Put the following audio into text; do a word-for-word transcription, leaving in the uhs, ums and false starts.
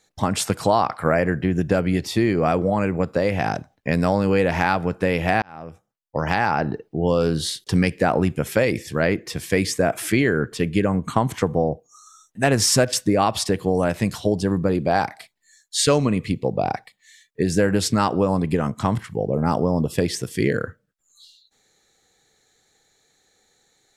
punch the clock, right? Or do the W two. I wanted what they had. And the only way to have what they have or had was to make that leap of faith, right? To face that fear, to get uncomfortable. That is such the obstacle that I think holds everybody back. So many people back is they're just not willing to get uncomfortable. They're not willing to face the fear.